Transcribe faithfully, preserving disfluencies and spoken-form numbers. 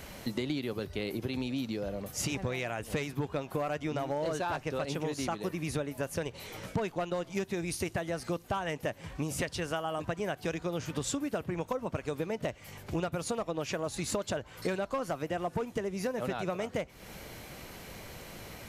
il delirio, perché i primi video erano... Sì, poi era il Facebook ancora di una volta, esatto, che faceva un sacco di visualizzazioni. Poi quando io ti ho visto Italia's Got Talent mi si è accesa la lampadina, ti ho riconosciuto subito al primo colpo, perché ovviamente una persona conoscerla sui social è una cosa, vederla poi in televisione effettivamente